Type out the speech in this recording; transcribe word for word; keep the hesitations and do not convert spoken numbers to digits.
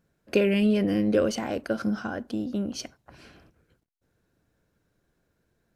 给人也能留下一个很好的第一印象。